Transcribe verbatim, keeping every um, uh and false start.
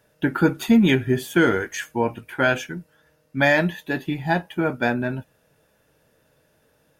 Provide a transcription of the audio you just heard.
To continue his search for the treasure meant that he had to abandon